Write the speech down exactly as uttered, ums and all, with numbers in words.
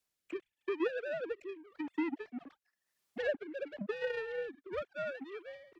que sería agradable que lo que sientes, ¿no? Pero primeramente, tú vas a llevar